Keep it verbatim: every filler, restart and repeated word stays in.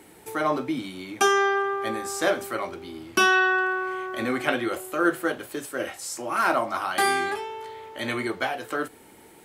fret on the B, and then seventh fret on the B. And then we kind of do a third fret to fifth fret slide on the high E, and then we go back to third